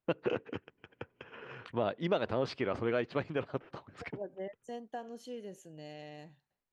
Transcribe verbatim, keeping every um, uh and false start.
まあ、今が楽しければそれが一番いいんだなと思うんですけど。いや、全然楽しいですね。